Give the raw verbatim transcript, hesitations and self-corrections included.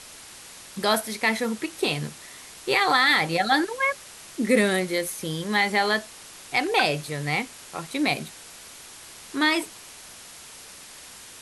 Gosto de cachorro pequeno. E a Lari, ela não é grande assim, mas ela é médio, né? Porte médio. Mas